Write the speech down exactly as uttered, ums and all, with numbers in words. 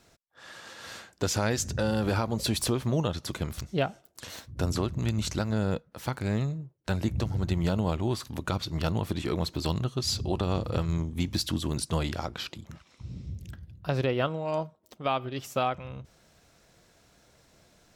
Das heißt, äh, wir haben uns durch zwölf Monate zu kämpfen. Ja. Dann sollten wir nicht lange fackeln. Dann leg doch mal mit dem Januar los. Gab es im Januar für dich irgendwas Besonderes oder ähm, wie bist du so ins neue Jahr gestiegen? Also der Januar war, würde ich sagen,